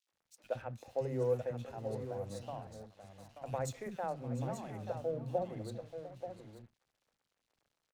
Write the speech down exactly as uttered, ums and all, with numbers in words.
that had polyurethane panels down the side. And by two thousand nine, the whole body was